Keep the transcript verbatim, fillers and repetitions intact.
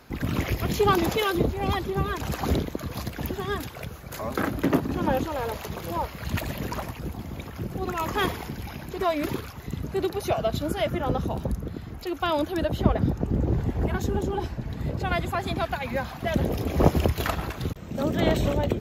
啊，踢上去，踢上去，踢上岸，踢上岸，踢上岸。好。上来了，上来了！哇！我的妈，看这条鱼，个头不小的，神色也非常的好。这个斑纹特别的漂亮。给它收了，收了。上来就发现一条大鱼啊，带的。然后这些石块里